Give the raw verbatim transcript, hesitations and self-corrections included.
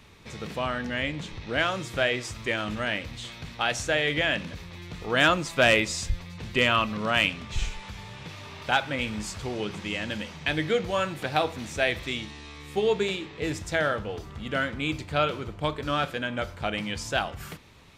To the firing range, rounds face downrange. I say again, rounds face downrange. That means towards the enemy. And a good one for health and safety, four B is terrible. You don't need to cut it with a pocket knife and end up cutting yourself.